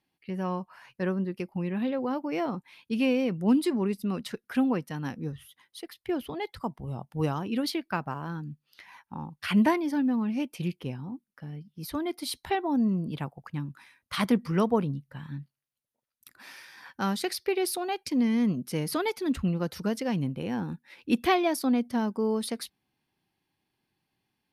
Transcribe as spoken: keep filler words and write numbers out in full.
그래서 여러분들께 공유를 하려고 하고요. 이게 뭔지 모르겠지만 저 그런 거 있잖아요. "야 셰익스피어 소네트가 뭐야, 뭐야?" 이러실까 봐 어 간단히 설명을 해 드릴게요. 그러니까 이 소네트 십팔 번이라고 그냥 다들 불러 버리니까. 어 셰익스피어의 소네트는 이제 소네트는 종류가 두 가지가 있는데요. 이탈리아 소네트하고 셰익스